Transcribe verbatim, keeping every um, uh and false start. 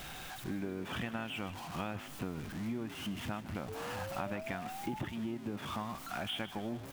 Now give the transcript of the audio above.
Le freinage reste lui aussi simple avec un étrier de frein à chaque roue.